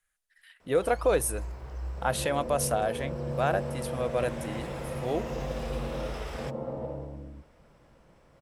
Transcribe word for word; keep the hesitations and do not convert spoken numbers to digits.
E outra coisa, achei uma passagem baratíssima para Paraty. Vou